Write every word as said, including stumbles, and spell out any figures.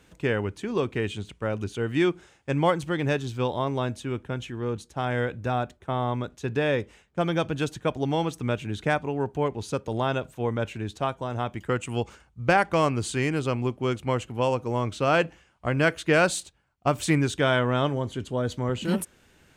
Care with two locations to proudly serve you in Martinsburg and Hedgesville. Online to a country roads tire dot com today. Coming up in just a couple of moments, the Metro News Capital Report will set the lineup for Metro News Talk Line. Hoppy Kercheval back on the scene as I'm Luke Wiggs, Marcia Kovalik alongside our next guest. I've seen this guy around once or twice, Marcia.